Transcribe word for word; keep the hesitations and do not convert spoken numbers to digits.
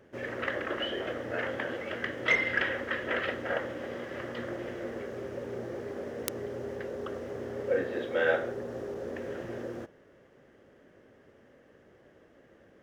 What is this map?